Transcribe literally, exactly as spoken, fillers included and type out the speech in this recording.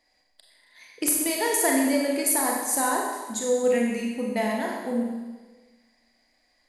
इसमें ना सनी देओल के साथ साथ जो रणदीप हुड्डा है ना उन